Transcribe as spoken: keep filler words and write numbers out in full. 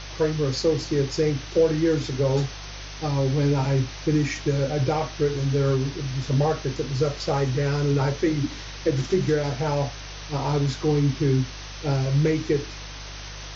Kramer Associates, Incorporated forty years ago uh, when I finished a, a doctorate, and there was a market that was upside down, and I figured, had to figure out how uh, I was going to uh, make it